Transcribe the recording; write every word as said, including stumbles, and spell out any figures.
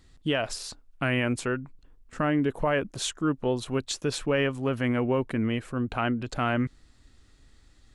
"Yes," I answered, trying to quiet the scruples which this way of living awoke in me from time to time.